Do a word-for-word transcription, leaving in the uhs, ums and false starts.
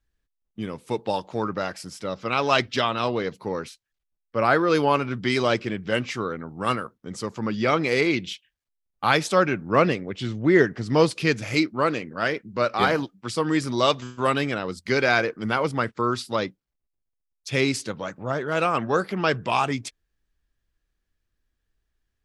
you know, football quarterbacks and stuff. And I like John Elway, of course, but I really wanted to be like an adventurer and a runner. And so from a young age, I started running, which is weird because most kids hate running, right? But yeah. I, for some reason, loved running and I was good at it. And that was my first like taste of like, right, right on. Where can my body t-